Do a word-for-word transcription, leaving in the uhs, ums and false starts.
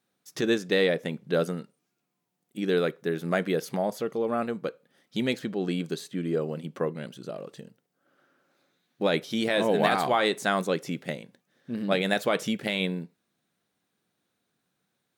to this day, I think doesn't either, like, there's might be a small circle around him, but he makes people leave the studio when he programs his auto-tune. Like, he has, oh, and wow. that's why it sounds like T-Pain. Mm-hmm. Like, and that's why T-Pain